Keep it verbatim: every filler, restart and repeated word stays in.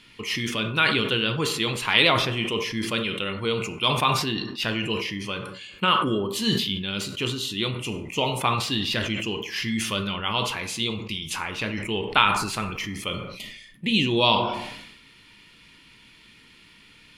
区分。那有的人会使用材料下去做区分，有的人会用组装方式下去做区分。那我自己呢，是就是使用组装方式下去做区分哦，然后才是用底材下去做大致上的区分。例如哦，